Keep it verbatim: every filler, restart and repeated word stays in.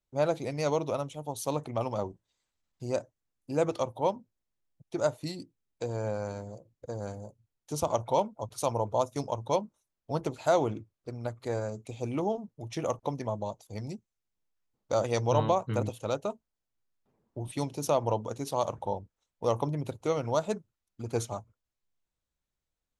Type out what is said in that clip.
لك لان هي برضو انا مش عارف اوصل لك المعلومه قوي. هي لعبه ارقام، بتبقى في آه آه تسع ارقام او تسع مربعات فيهم ارقام، وانت بتحاول انك آه، تحلهم وتشيل الارقام دي مع بعض، فاهمني؟ بقى هي اه مربع ثلاثة فهمت. في ثلاثة، وفيهم تسع مربع تسع ارقام، والارقام دي مترتبه من واحد لتسعه.